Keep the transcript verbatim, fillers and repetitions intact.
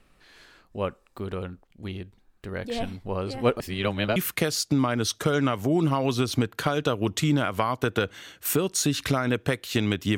what good or weird direction yeah, was. Yeah. What, you don't remember? Briefkästen meines Kölner Wohnhauses mit kalter Routine erwartete vierzig kleine Päckchen mit je